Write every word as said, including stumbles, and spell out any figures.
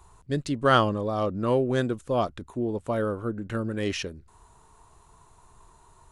Minty Brown allowed no wind of thought to cool the fire of her determination.